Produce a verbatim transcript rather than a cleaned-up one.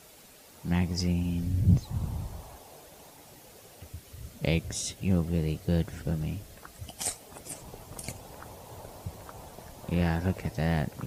magazines. Eggs, you're really good for me. Yeah, look at that.